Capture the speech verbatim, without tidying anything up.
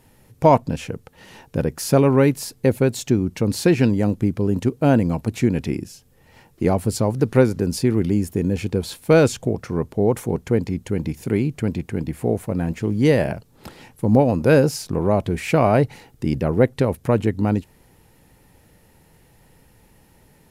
partnership that accelerates efforts to transition young people into earning opportunities. The Office of the Presidency released the initiative's first quarter report for twenty twenty-three twenty twenty-four financial year. For more on this, Lorato Shai, the Director of Project Management,